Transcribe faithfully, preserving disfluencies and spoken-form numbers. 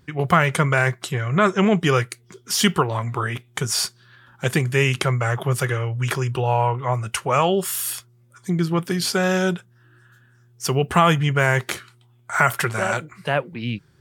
we'll probably come back, you know, not, it won't be like super long break because I think they come back with like a weekly blog on the twelfth, I think is what they said. So we'll probably be back after that. That, that week.